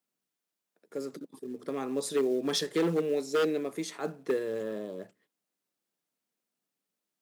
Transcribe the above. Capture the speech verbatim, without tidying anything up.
كذا طبقة في المجتمع المصري ومشاكلهم وازاي ان مفيش حد